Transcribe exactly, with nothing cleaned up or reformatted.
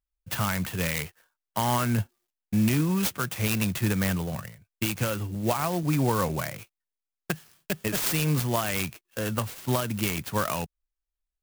time today on news pertaining to The Mandalorian, because while we were away, it seems like uh, the floodgates were open.